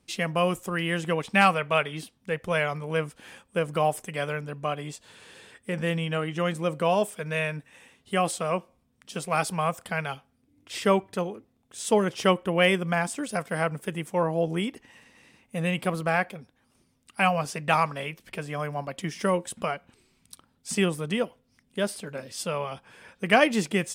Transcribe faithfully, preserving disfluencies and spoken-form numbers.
DeChambeau three years ago, which now they're buddies. They play on the Live Live Golf together, and they're buddies. And then, you know, he joins Live Golf, and then he also, just last month, kind of choked, sort of choked away the Masters after having a fifty-four hole lead. And then he comes back, and I don't want to say dominates because he only won by two strokes, but seals the deal yesterday. So uh, the guy just gets